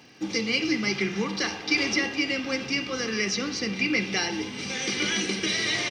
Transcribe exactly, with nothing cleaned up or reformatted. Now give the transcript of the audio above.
Montenegro y Michael Murta, quienes ya tienen buen tiempo de relación sentimental.